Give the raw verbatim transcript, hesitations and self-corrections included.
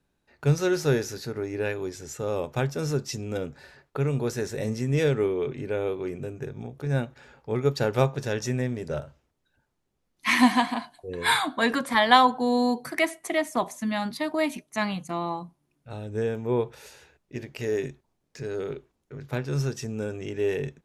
건설소에서 주로 일하고 있어서 발전소 짓는 그런 곳에서 엔지니어로 일하고 있는데 뭐 그냥 월급 잘 받고 잘 지냅니다. 네. 월급 잘 나오고 크게 스트레스 없으면 최고의 직장이죠. 아, 네, 뭐 이렇게 저 발전소 짓는 일에